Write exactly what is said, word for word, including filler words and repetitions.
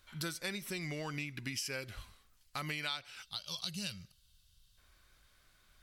Does anything more need to be said? I mean, I, I again,